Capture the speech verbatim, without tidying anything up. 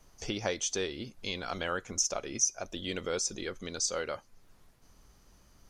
PhD in American Studies at the University of Minnesota.